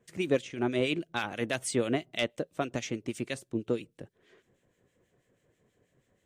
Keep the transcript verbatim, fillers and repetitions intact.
scriverci una mail a redazione at fantascientificast punto it.